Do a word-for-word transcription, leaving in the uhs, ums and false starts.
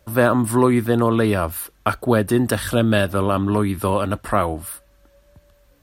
fe am flwyddyn o leiaf, ac wedyn dechrau meddwl am lwyddo yn y prawf.